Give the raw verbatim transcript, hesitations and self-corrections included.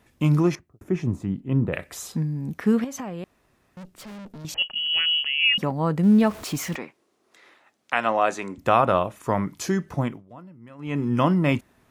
English Proficiency Index. 음, 그 회사의 이천이십 영어 능력 지수를 Analyzing data from two point one million non-native